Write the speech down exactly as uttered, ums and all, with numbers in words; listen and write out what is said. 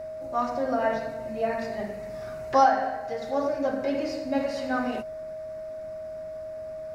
lost their lives in the accident. But this wasn't the biggest mega tsunami